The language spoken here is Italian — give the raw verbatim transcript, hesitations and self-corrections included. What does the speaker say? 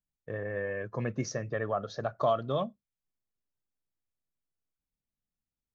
Eh, come ti senti a riguardo? Sei d'accordo?